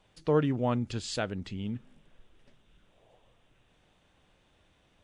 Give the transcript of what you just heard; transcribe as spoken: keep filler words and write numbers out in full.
thirty-one to seventeen.